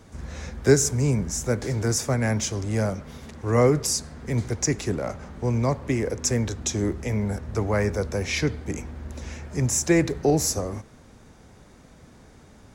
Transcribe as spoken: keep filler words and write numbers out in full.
This means that in this financial year, roads in particular will not be attended to in the way that they should be. Instead, also,